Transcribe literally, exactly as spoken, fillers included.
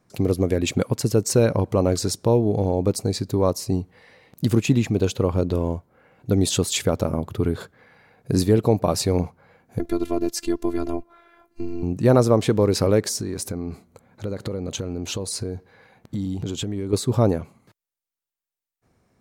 z kim rozmawialiśmy o C C C, o planach zespołu, o obecnej sytuacji i wróciliśmy też trochę do, do Mistrzostw Świata, o których z wielką pasją Piotr Wadecki opowiadał. Ja nazywam się Borys Aleksy, jestem redaktorem naczelnym Szosy i życzę miłego słuchania.